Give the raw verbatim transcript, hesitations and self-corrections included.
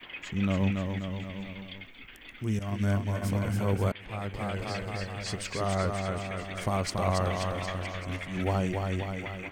You know, no, no, no. We on that motherfucking Hellwhack podcast. Subscribe, five stars. White, white, white.